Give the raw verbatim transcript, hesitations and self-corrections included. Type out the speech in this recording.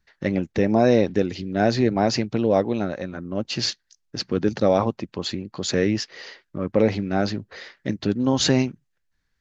En el tema de- del gimnasio y demás, siempre lo hago en la- en las noches, después del trabajo, tipo cinco seis me voy para el gimnasio. Entonces, no sé.